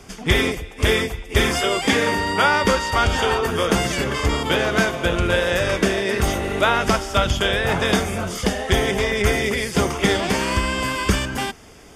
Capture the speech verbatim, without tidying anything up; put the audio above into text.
He, he, he's so cute, Rabush Mashul Bushu, Belev Belevich, Vazas Hashem.